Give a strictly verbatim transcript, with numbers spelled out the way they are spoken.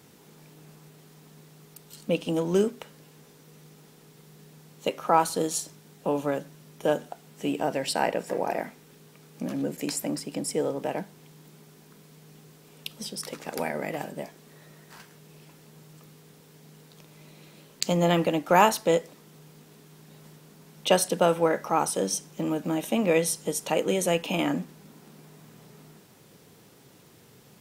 making a loop that crosses over the, the other side of the wire. I'm going to move these things so you can see a little better. Let's just take that wire right out of there. And then I'm going to grasp it just above where it crosses, and with my fingers, as tightly as I can,